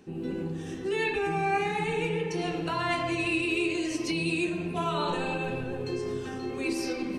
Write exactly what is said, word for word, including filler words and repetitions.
Liberated by these deep waters, we submerge.